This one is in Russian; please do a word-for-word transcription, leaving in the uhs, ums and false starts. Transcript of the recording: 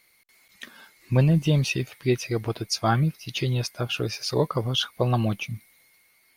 Мы надеемся и впредь работать с вами в течение оставшегося срока ваших полномочий.